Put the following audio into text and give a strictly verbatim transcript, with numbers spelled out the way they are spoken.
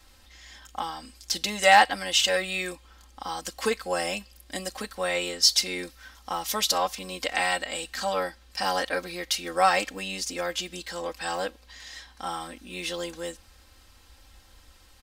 Um, to do that, I'm going to show you uh, the quick way, and the quick way is to uh, first off, you need to add a color palette over here to your right. We use the R G B color palette uh, usually with